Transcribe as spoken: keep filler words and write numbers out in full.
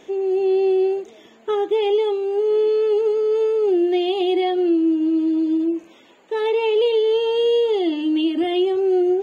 അകലും നേരം കരളിൽ നിറയും